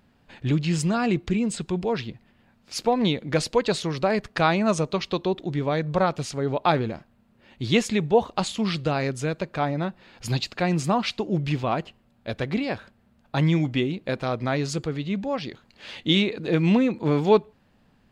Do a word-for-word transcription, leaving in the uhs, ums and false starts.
Люди знали принципы Божьи. Вспомни, Господь осуждает Каина за то, что тот убивает брата своего Авеля. Если Бог осуждает за это Каина, значит, Каин знал, что убивать – это грех, а не убей – это одна из заповедей Божьих. И мы вот